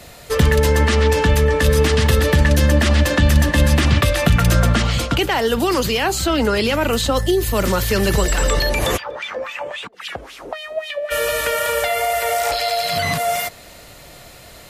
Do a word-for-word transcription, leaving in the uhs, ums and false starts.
¿Qué tal? Buenos días, soy Noelia Barroso, información de Cuenca.